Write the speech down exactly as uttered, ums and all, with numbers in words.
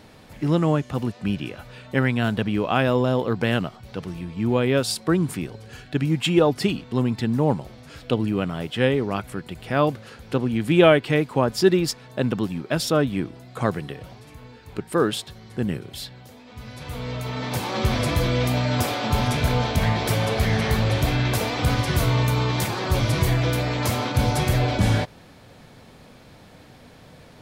Illinois Public Media, airing on W I L L Urbana, W U I S Springfield, W G L T Bloomington Normal, W N I J Rockford DeKalb, W V I K Quad Cities, and W S I U Carbondale. But first, the news.